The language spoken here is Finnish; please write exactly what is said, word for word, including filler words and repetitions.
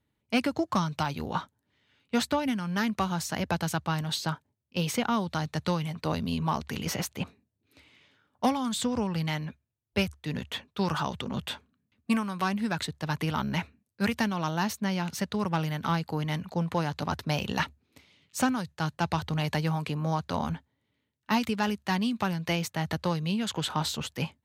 Eikö kukaan tajua? Jos toinen on näin pahassa epätasapainossa, ei se auta, että toinen toimii maltillisesti. Olo on surullinen, pettynyt, turhautunut. Minun on vain hyväksyttävä tilanne. Yritän olla läsnä ja se turvallinen aikuinen, kun pojat ovat meillä. Sanoittaa tapahtuneita johonkin muotoon. Äiti välittää niin paljon teistä, että toimii joskus hassusti.